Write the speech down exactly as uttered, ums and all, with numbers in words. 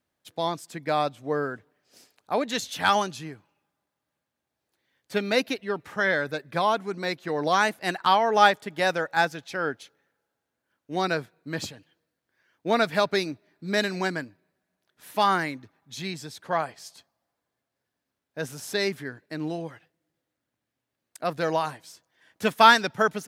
response to God's word, I would just challenge you to make it your prayer that God would make your life and our life together as a church one of mission, one of helping men and women find Jesus Christ as the Savior and Lord of their lives, to find the purpose